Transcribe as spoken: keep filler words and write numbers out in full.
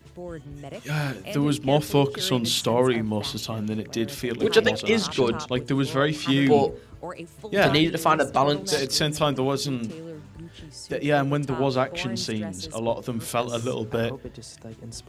board medic. Yeah, there was more focus on story most of the time than it did feel like. Which I think is good. Like there was very few. But yeah, they needed to find a balance. At the same time, there wasn't. Yeah, and when there was action scenes, a lot of them felt a little bit